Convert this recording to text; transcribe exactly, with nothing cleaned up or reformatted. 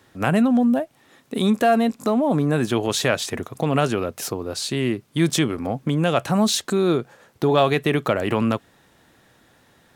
慣れの問題で、インターネットもみんなで情報シェアしてるか、このラジオだってそうだし YouTube もみんなが楽しく動画を上げてるからいろんな